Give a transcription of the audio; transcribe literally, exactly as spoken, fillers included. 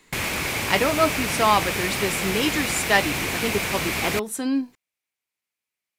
I don't know if you saw, but there's this major study, I think it's called the Edelson